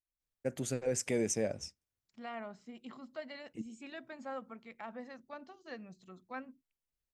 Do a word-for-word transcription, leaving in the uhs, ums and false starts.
Ya tú sabes qué deseas. Claro, sí, y justo ayer, sí, sí lo he pensado, porque a veces, ¿cuántos de nuestros, cuán-